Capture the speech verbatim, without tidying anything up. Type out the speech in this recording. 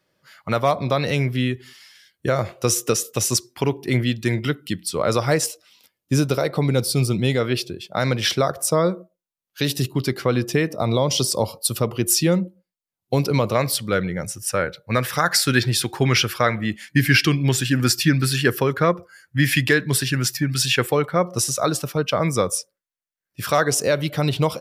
und erwarten dann irgendwie, ja, dass, dass, dass das Produkt irgendwie den Glück gibt. So. Also heißt, diese drei Kombinationen sind mega wichtig. Einmal die Schlagzahl, richtig gute Qualität an Launches auch zu fabrizieren und immer dran zu bleiben die ganze Zeit. Und dann fragst du dich nicht so komische Fragen wie, wie viele Stunden muss ich investieren, bis ich Erfolg habe? Wie viel Geld muss ich investieren, bis ich Erfolg habe? Das ist alles der falsche Ansatz. Die Frage ist eher, wie kann ich noch